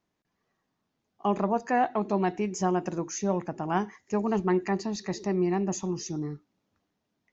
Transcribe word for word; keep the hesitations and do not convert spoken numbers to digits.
El robot que automatitza la traducció al català té algunes mancances que estem mirant de solucionar.